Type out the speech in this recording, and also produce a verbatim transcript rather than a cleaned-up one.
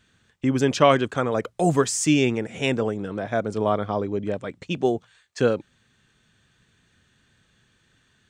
He was in charge of kind of like overseeing and handling them. That happens a lot in Hollywood. You have like people to